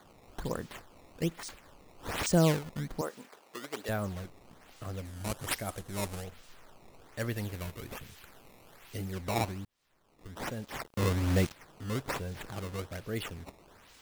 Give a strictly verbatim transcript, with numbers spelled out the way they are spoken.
towards. It's so important. Even down, like, on the microscopic level, everything's vibration. In your body, makes sense, or make, make sense out of those vibrations.